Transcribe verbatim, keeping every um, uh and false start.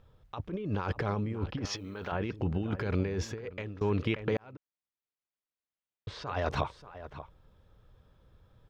अपनी नाकामियों की जिम्मेदारी कबूल करने से एनरॉन की क़यादत आया था